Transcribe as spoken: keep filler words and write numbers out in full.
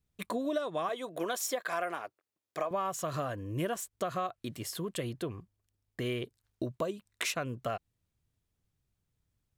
प्रतिकूलवायुगुणस्य कारणात् प्रवासः निरस्तः इति सूचयितुं ते उपैक्षन्त।